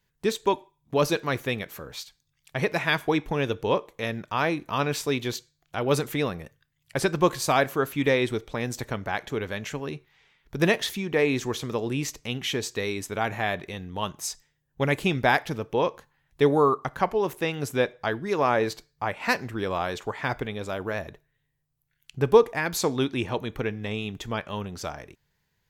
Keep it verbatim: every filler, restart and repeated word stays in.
This book wasn't my thing at first. I hit the halfway point of the book, and I honestly just, I wasn't feeling it. I set the book aside for a few days with plans to come back to it eventually, but the next few days were some of the least anxious days that I'd had in months. When I came back to the book, there were a couple of things that I realized I hadn't realized were happening as I read. The book absolutely helped me put a name to my own anxiety.